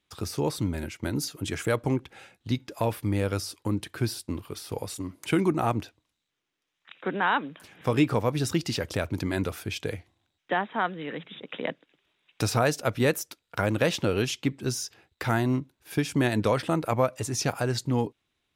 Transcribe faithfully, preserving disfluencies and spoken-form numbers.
Ressourcenmanagements und Ihr Schwerpunkt liegt auf Meeres- und Küstenressourcen. Schönen guten Abend. Guten Abend. Frau Rieckhoff, habe ich das richtig erklärt mit dem End of Fish Day? Das haben Sie richtig erklärt. Das heißt, ab jetzt, rein rechnerisch, gibt es keinen Fisch mehr in Deutschland, aber es ist ja alles nur